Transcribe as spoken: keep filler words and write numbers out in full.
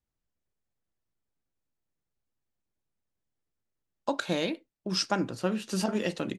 Okay. Oh, spannend. Das habe ich, das habe ich echt noch nie